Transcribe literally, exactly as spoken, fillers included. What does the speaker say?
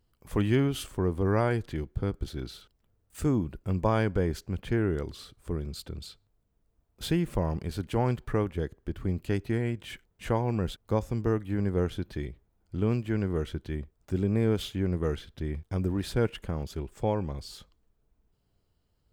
For use for a variety of purposes, food and bio-based materials, for instance. Seafarm is a joint project between K T H, Chalmers, Gothenburg University, Lund University, the Linnaeus University and the Research Council Formas.